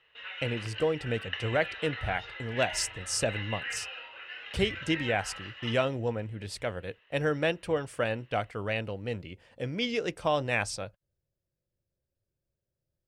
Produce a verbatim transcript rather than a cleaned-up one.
and it is going to make a direct impact in less than seven months. Kate Dibiasky, the young woman who discovered it, and her mentor and friend, Doctor Randall Mindy, immediately call NASA